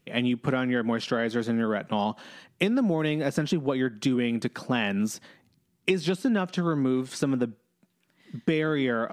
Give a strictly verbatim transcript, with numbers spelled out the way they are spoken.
and you put on your moisturizers and your retinol. In the morning, essentially what you're doing to cleanse is just enough to remove some of the barrier